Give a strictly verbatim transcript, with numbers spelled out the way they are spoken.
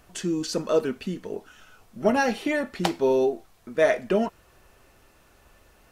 to some other people. When I hear people that don't